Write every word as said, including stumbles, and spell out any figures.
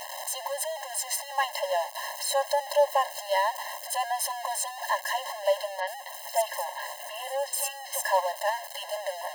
जिगुजौ द'जिस्नि मायथाइयाव स्वतन्त्र पार्टीया जनसंघजों आखाइ हमलायदोंमोन, जायखौ बीर सिंह शेखावतआ दैदेनदोंमोन।